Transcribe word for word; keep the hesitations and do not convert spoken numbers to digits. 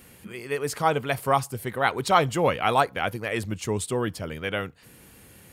it was kind of left for us to figure out, which I enjoy. I like that. I think that is mature storytelling. They don't